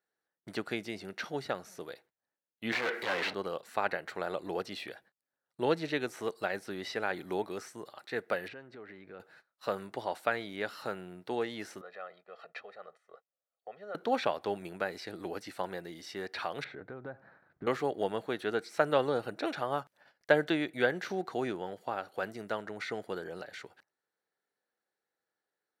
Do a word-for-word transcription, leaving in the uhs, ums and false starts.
你就可以进行抽象思维。于是亚里士多德发展出来了逻辑学。逻辑这个词来自于希腊语罗格斯啊，这本身就是一个很不好翻译也很多意思的这样一个很抽象的词。我们现在多少都明白一些逻辑方面的一些常识，对不对？比如说我们会觉得三段论很正常啊，但是对于原初口语文化环境当中生活的人来说，